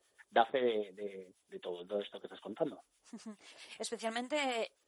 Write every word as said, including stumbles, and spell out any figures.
da fe de, de, de todo, todo esto que estás contando. Especialmente